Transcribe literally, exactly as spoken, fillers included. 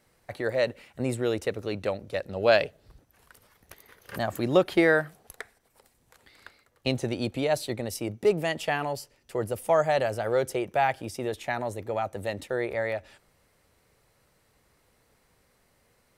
of your head, and these really typically don't get in the way. Now if we look here into the E P S, you're going to see big vent channels towards the forehead. As I rotate back, you see those channels that go out the venturi area.